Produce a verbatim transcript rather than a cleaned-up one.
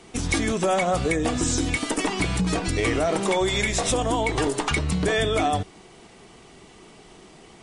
Ciudades, el arco iris sonoro de la